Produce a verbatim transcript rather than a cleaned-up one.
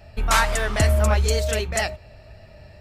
Air Max on my head straight back.